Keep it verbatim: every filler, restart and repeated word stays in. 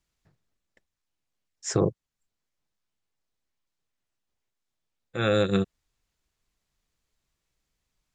そう。うんうんうん。